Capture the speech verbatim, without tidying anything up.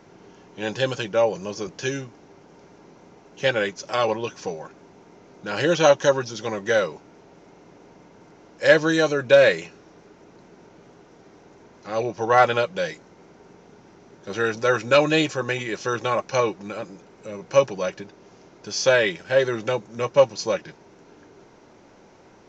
and Timothy Dolan. Those are the two candidates I would look for. Now here's how coverage is going to go. Every other day I will provide an update, because there's there's no need for me, if there's not a pope not, a pope elected, to say, hey, there's no no pope selected.